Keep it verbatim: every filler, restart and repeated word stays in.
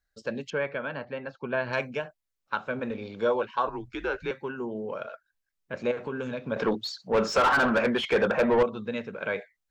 استنيت شويه كمان هتلاقي الناس كلها هجه، حرفيا من الجو الحر وكده، هتلاقي كله هتلاقي كله هناك متروس. والصراحه انا ما بحبش كده، بحب برضو الدنيا تبقى رايقه.